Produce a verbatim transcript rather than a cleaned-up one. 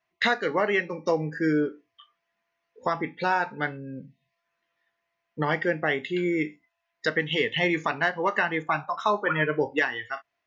ถ้าเกิดว่าเรียนตรงๆคือความผิดพลาดมันน้อยเกินไปที่จะเป็นเหตุให้รีฟันได้เพราะว่าการรีฟันต้องเข้าไปในระบบใหญ่ครับ